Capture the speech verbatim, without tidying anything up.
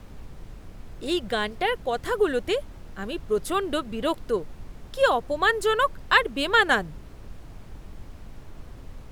এই গানটার কথাগুলোতে আমি প্রচণ্ড বিরক্ত। কি অপমানজনক আর বেমানান!